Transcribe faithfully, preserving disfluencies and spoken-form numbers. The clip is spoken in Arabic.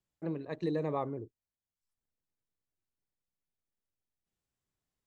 من الاكل اللي انا بعمله.